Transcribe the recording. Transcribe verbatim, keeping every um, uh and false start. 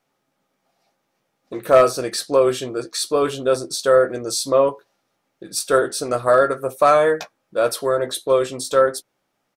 and cause an explosion. The explosion doesn't start in the smoke. It starts in the heart of the fire. That's where an explosion starts.